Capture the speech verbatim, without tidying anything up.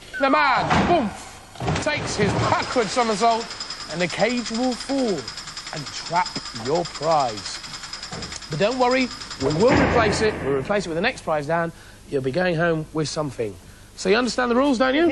The man, boom, takes his backward somersault and the cage will fall and trap your prize. But don't worry, we will replace it. We'll replace it with the next prize down. You'll be going home with something. So you understand the rules, don't you?